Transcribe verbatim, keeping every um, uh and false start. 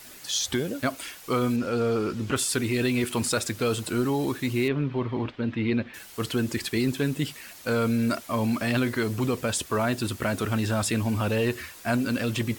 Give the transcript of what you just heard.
te steunen. Ja, uh, uh, de Brusselse regering heeft ons zestigduizend euro gegeven voor, voor, twintig, voor twintig tweeëntwintig um, om eigenlijk Budapest Pride, dus de Pride-organisatie in Hongarije, en een L G B